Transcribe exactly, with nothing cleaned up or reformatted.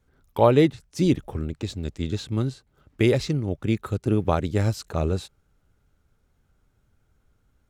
college ژیرۍ کھُلنہٕ کس نتیجس منز پییہِ اسہ نوکری خٲطرٕ واریاہس کالس